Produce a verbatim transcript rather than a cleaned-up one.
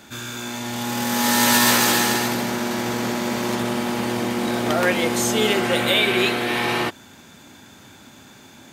I've already exceeded the eighty.